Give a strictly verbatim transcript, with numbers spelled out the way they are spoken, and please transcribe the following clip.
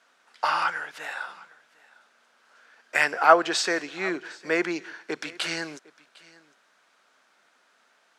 Honor them. And I would just say to you, maybe it begins